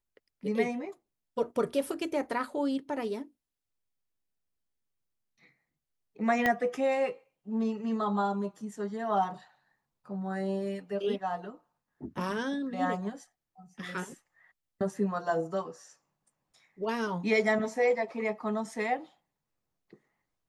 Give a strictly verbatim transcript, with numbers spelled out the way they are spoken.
Dime, Eh, dime. ¿por, por qué fue que te atrajo ir para allá? Imagínate que mi, mi mamá me quiso llevar como de, de Sí. regalo de Ah, mira. cumpleaños, Ajá. entonces nos fuimos las dos. Wow. Y ella, no sé, ella quería conocer